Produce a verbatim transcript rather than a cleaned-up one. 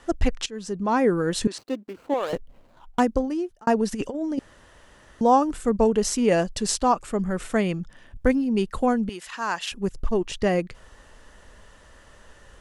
the picture's admirers who stood before it, I believed I was the only longed for Boadicea to stalk from her frame, bringing me corned beef hash with poached egg.